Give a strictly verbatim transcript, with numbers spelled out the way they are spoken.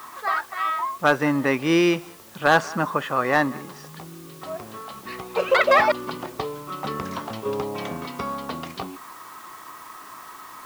و زندگی رسم خوشایندی است.